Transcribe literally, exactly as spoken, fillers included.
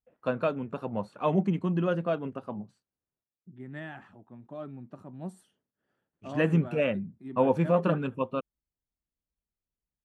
كان قائد منتخب مصر او ممكن يكون دلوقتي قائد منتخب مصر. جناح وكان قائد منتخب مصر. مش اه لازم يبقى كان، يبقى هو في فترة من ثابت. الفترات.